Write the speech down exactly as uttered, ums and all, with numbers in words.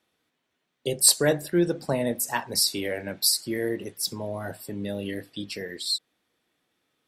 It spread through the planet's atmosphere and obscured its more familiar features.